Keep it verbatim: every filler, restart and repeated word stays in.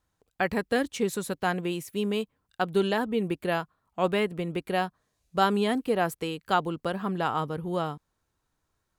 اتھتر چھ سو ستانوے عیسوی میں عبد اللہ بن بکرۃ عبید بن بکرۃ بامیان کے راستے کابل پر حملہ آور ہوا ۔